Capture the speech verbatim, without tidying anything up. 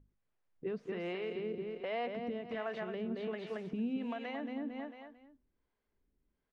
Eu sei. É que tem aquelas lentes lá em cima, né?